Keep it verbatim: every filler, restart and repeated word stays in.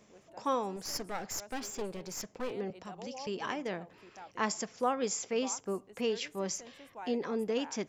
qualms about expressing their disappointment publicly either, as the florist's Facebook page was inundated